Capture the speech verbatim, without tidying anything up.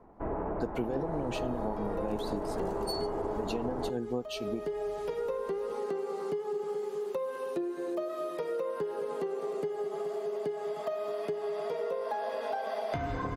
The prevailing notion among midwives is that vaginal childbirth should be